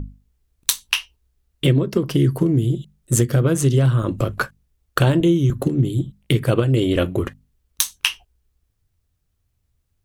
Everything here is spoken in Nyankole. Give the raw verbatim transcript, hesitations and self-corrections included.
Emotoka ikumi zikaba ziri aha mpaka kandi eikumi ekaba neiragura.